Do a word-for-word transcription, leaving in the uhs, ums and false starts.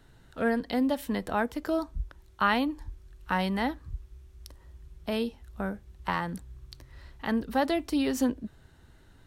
or an indefinite article, ein, eine, a or an. And whether to use an